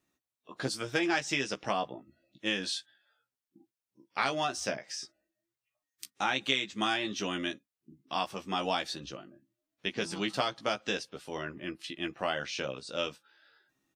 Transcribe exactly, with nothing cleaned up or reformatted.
because the thing I see as a problem is I want sex. I gauge my enjoyment off of my wife's enjoyment because mm-hmm. we've talked about this before in, in, in prior shows of